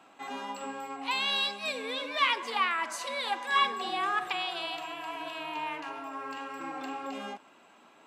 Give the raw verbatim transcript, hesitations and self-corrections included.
取个名。